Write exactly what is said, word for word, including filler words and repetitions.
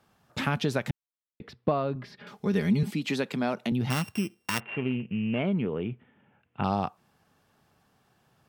patches that can fix bugs, or there are new features that come out, and you have to actually manually uh,